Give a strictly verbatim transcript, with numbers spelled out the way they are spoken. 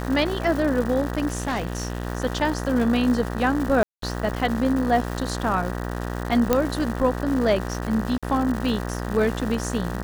Many other revolting sights, such as the remains of young birds that had been left to starve, and birds with broken legs and deformed beaks, were to be seen.